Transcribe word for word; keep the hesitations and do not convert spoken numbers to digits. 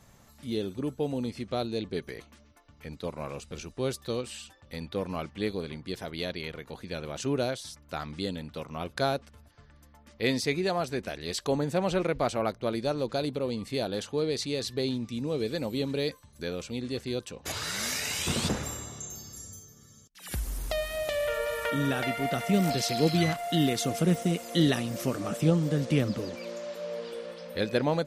y el Grupo Municipal del P P, en torno a los presupuestos, en torno al pliego de limpieza viaria y recogida de basuras, también en torno al C A T. Enseguida más detalles. Comenzamos el repaso a la actualidad local y provincial. Es jueves y es veintinueve de noviembre de dos mil dieciocho. La Diputación de Segovia les ofrece la información del tiempo. El termómetro